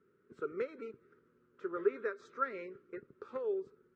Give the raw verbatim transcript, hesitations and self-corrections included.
So maybe to relieve that strain, it pulls